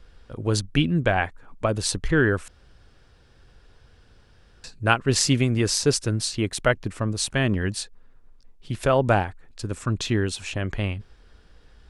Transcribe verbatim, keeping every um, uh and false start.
was beaten back by the superior, not receiving the assistance he expected from the Spaniards. He fell back to the frontiers of Champagne.